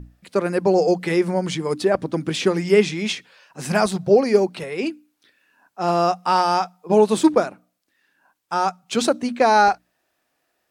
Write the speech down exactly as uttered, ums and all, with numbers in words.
ktoré nebolo OK v mojom živote a potom prišiel Ježiš a zrazu boli OK a, a bolo to super. A čo sa týka